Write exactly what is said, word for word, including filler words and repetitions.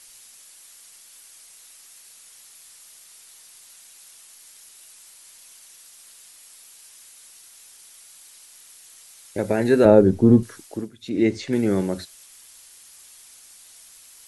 Ya bence de abi grup grup içi iletişimin iyi olmak.